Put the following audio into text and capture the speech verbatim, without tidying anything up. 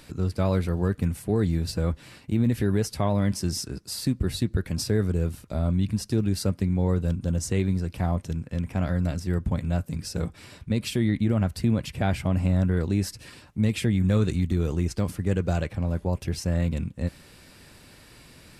those dollars are working for you. So even if your risk tolerance is super, super conservative, um, you can still do something more than, than a savings account and, and kind of earn that zero point nothing. So make sure you're, you don't have too much cash on hand, or at least make sure you know that you do at least. Don't forget about it, kind of like Walter's saying. And, and